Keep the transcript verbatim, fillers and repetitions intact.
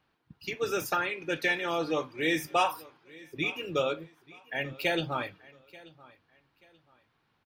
He was assigned the tenures of Graisbach, Rietenberg and Kelheim.